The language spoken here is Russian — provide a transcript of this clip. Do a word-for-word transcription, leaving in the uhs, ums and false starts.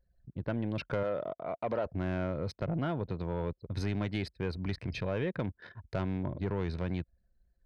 И там немножко обратная сторона вот этого вот взаимодействия с близким человеком. Там герой звонит